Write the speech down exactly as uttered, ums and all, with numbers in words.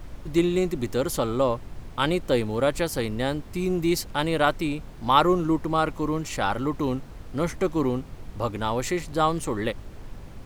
दिल्लींत भितर सरलो आनी तैमुराच्या सैन्यान तीन दीस आनी राती मारून लुटमार करून शार लुटून, नश्ट करून भग्नावशेश जावन सोडले.